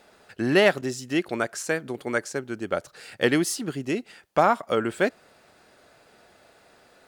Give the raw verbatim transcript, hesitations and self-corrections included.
l'ère des idées qu'on accepte, dont on accepte de débattre. Elle est aussi bridée par euh, le fait